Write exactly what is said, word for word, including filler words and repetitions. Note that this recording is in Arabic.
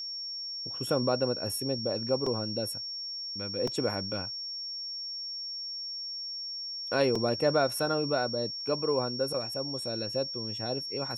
وخصوصا بعد ما اتقسمت بقت جبر وهندسة، ما بقتش بحبها. ايوه، وبعد كده بقى في ثانوي بقى بقت جبر وهندسة وحساب مثلثات ومش عارف ايه،